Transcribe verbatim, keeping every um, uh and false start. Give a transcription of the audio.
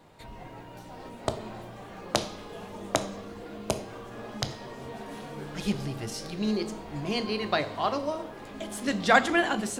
I can't believe this. You mean it's mandated by Ottawa? It's the judgment of the